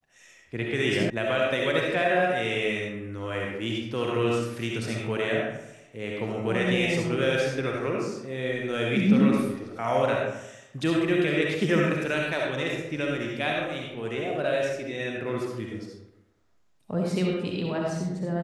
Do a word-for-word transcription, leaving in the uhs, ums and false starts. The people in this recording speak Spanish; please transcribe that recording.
¿Querés que diga? La palta igual es cara, eh, no he visto rolls fritos en Corea. Eh, como Corea tiene su propia versión de los rolls, eh, no he visto rolls Ujú. fritos. Ahora, yo creo que habría que ir a un restaurante japonés estilo americano en Corea para ver si tienen rolls fritos. Hoy sí, porque igual, sinceramente.